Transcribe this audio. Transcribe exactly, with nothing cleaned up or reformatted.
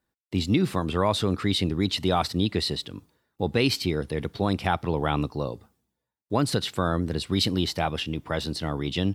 These new firms are also increasing the reach of the Austin ecosystem. While based here, they're deploying capital around the globe. One such firm that has recently established a new presence in our region